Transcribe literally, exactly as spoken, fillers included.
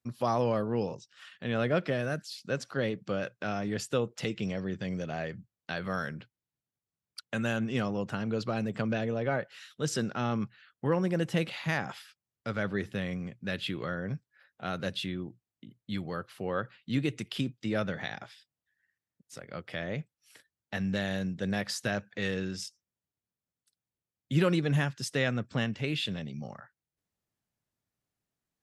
and follow our rules. And you're like, okay, that's that's great, but uh, you're still taking everything that I I've earned. And then, you know, a little time goes by and they come back and like, all right, listen, um, we're only going to take half of everything that you earn, uh, that you you work for. You get to keep the other half. It's like, okay. And then the next step is you don't even have to stay on the plantation anymore.